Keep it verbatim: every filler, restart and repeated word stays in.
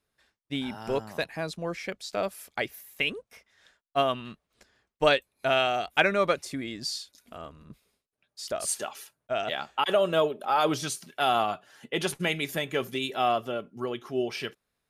the oh. book that has more ship stuff, I think. Um, but uh, I don't know about two E's um, stuff. Stuff. Uh, yeah, I don't know. I was just, uh, it just made me think of the uh, the really cool ship